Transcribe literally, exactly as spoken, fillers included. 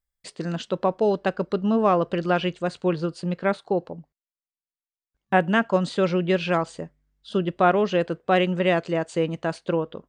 Действительно, что Попова так и подмывало предложить воспользоваться микроскопом. Однако он все же удержался. Судя по роже, этот парень вряд ли оценит остроту.